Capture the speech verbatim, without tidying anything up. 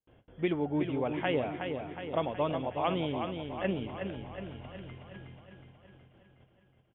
بالوجود والحياة. رمضان مطعني أني